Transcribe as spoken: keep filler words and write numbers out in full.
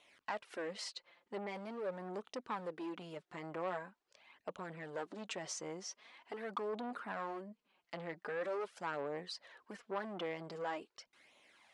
At first, the men and women looked upon the beauty of Pandora, upon her lovely dresses, and her golden crown, and her girdle of flowers, with wonder and delight.